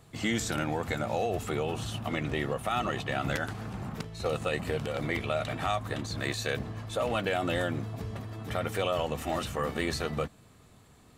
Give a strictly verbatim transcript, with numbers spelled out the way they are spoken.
Houston and work in the oil fields, I mean, the refineries down there, so that they could uh, meet Latin and Hopkins. And he said, so I went down there and tried to fill out all the forms for a visa, but